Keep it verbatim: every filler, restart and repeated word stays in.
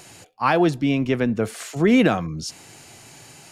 I was being given the freedoms